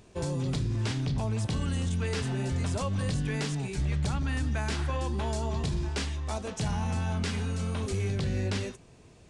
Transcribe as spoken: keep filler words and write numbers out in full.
All these foolish ways with these hopeless strays keep you coming back for more. By the time you hear it, it's